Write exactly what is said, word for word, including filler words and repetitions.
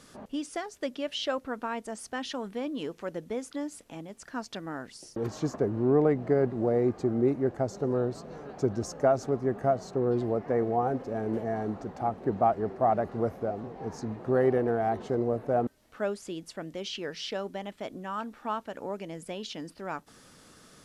He says the gift show provides a special venue for the business and its customers. It's just a really good way to meet your customers, to discuss with your customers what they want, and, and to talk about your product with them. It's a great interaction with them. Proceeds from this year's show benefit nonprofit organizations throughout